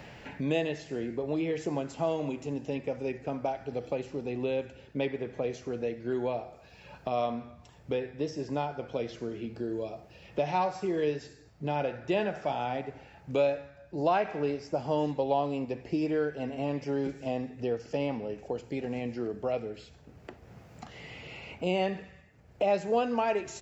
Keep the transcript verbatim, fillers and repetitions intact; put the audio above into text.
ministry. But when we hear someone's home, we tend to think of they've come back to the place where they lived, maybe the place where they grew up. Um, but this is not the place where he grew up. The house here is not identified, but likely it's the home belonging to Peter and Andrew and their family. Of course, Peter and Andrew are brothers. And as one might expect,